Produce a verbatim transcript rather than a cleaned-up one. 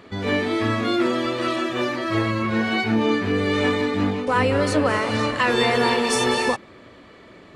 While you was away, I realised what